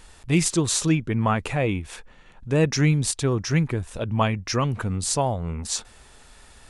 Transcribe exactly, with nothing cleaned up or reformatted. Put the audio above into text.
They still sleep in my cave, their dreams still drinketh at my drunken songs.